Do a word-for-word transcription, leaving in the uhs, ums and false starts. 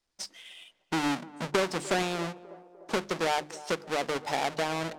We built a frame, put the black thick rubber pad down,